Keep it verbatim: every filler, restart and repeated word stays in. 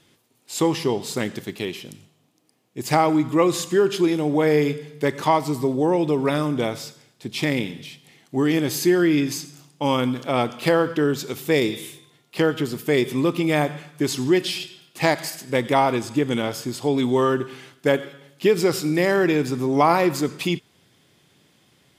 social sanctification. It's how we grow spiritually in a way that causes the world around us to change. We're in a series on uh, characters of faith, characters of faith, and looking at this rich text that God has given us, his holy word, that gives us narratives of the lives of people